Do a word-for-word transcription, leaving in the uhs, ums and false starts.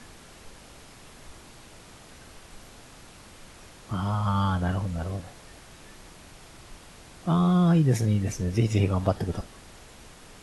あー、なるほど、なるほど。あー、いいですね、いいですね。ぜひぜひ頑張ってください。